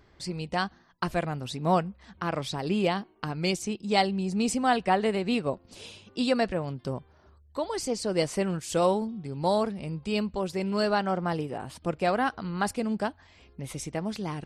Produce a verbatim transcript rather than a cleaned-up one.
imita a Fernando Simón, a Rosalía, a Messi y al mismísimo alcalde de Vigo. Y yo me pregunto, ¿cómo es eso de hacer un show de humor en tiempos de nueva normalidad? Porque ahora, más que nunca, necesitamos la